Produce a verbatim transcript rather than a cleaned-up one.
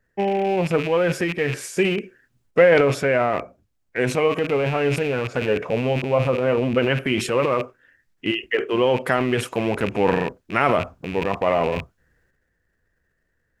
Oh, se puede decir que sí, pero o sea, eso es lo que te deja de enseñanza, que cómo tú vas a tener un beneficio, ¿verdad? Y que tú lo cambies como que por nada, en pocas palabras.